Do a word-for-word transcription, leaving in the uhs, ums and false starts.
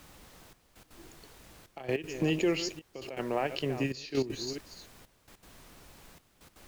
I hate sneakers, but I'm liking these shoes.